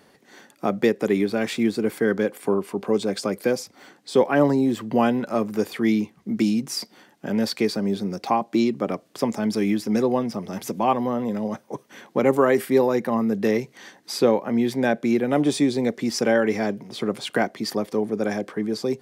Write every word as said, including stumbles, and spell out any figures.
a bit that I use. I actually use it a fair bit for, for projects like this. So I only use one of the three beads. In this case, I'm using the top bead, but uh, sometimes I'll use the middle one, sometimes the bottom one, you know, whatever I feel like on the day. So I'm using that bead, and I'm just using a piece that I already had, sort of a scrap piece left over that I had previously.